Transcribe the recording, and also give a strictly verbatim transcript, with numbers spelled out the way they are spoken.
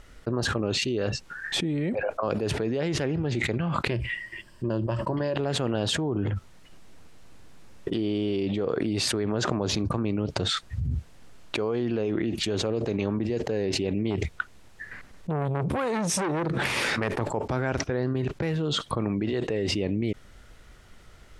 más conocidas. Sí. Pero no, después de ahí salimos y que no, que nos va a comer la zona azul. Y yo y estuvimos como cinco minutos. Yo y, le, y yo solo tenía un billete de cien mil. No, no puede ser. Me tocó pagar tres mil pesos con un billete de cien mil.